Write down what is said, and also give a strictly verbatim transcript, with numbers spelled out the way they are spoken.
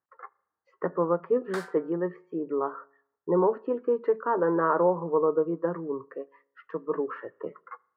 Степовики вже сиділи в сідлах, немов тільки й чекали на Рогволодові дарунки, щоб рушити.